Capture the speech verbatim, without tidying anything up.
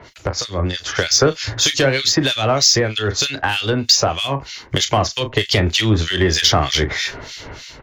personne va venir toucher à ça. Ceux qui auraient aussi de la valeur, c'est Anderson, Allen puis Savard, mais je pense pas que Kent Hughes veut les échanger.